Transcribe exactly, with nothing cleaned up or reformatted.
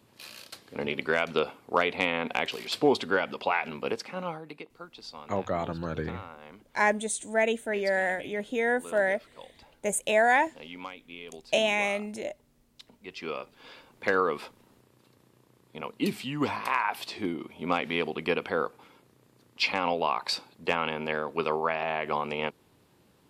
Gonna need to grab the right hand. Actually, you're supposed to grab the platinum, but it's kind of hard to get purchase on. Oh God, I'm ready. I'm just ready for your. You're here for difficult. This era. Now you might be able to and uh, get you a pair of. You know, if you have to, you might be able to get a pair of channel locks down in there with a rag on the end.